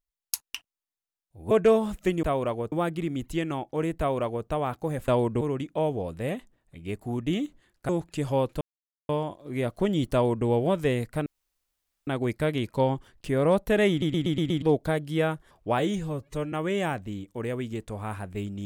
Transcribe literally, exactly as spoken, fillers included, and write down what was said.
Gondo thĩinĩ taũragwo wa ngirimiti ĩno ũrĩ taũragwo ta wa kũhe ũndũ bũrũri o wothe, gĩkundi kana kĩhoto gĩa kũnyita ũndũ o wothe kana gwĩka gĩko kĩorotereirie ũthũkangia wa ihoto na wĩyathi ũrĩa wĩigĩtwo haha thĩinĩ.